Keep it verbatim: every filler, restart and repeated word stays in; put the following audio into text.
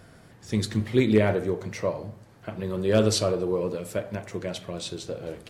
things completely out of your control happening on the other side of the world that affect natural gas prices that are